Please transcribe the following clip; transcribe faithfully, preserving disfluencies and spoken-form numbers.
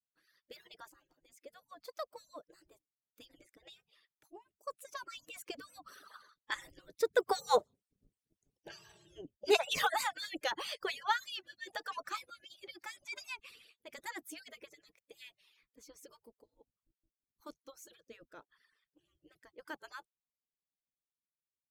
ベロニカさんなんですけど、ちょっとこう、なんてっていうんですかね、ポンコツじゃないんですけど、あの、ちょっとこう、うーん、ね、いろんな、なんか、こう弱い部分とかも垣間見える感じで、なんかただ強いだけじゃなくて、私はすごくこう、ほっとするというか、うん、なんか良かったなっ